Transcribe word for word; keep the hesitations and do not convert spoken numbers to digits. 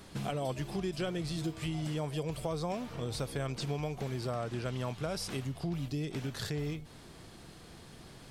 Alors du coup les jams existent depuis environ trois ans, euh, ça fait un petit moment qu'on les a déjà mis en place et du coup l'idée est de créer